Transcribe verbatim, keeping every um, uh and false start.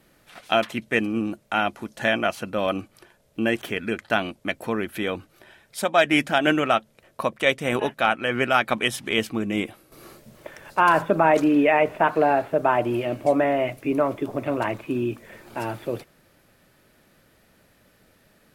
อ่าที่เป็นอ่าผู้แทนราษฎรในเขตเลือกตั้งแมคควอรีฟิลด์สบายดีท่านอนุรักษ์ขอบใจที่ให้โอกาสและเวลากับ เอส บี เอส มื้อนี้อ่าสบายดีไอ้ซักละสบายดีพ่อแม่พี่น้องทุกคนทั้งหลายที่อ่า